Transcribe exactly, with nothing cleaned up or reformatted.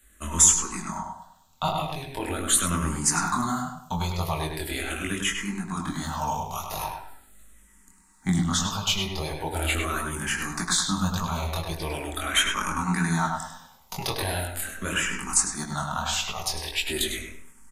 o Hospodinu. A aby podle ustanovení zákona obětovali dvě hrdličky nebo dvě holubata. Milí posluchači, to je pokračování našeho textu ve druhé kapitole Lukášova evangelia, tentokrát verše dvacet jedna až dvacet čtyři.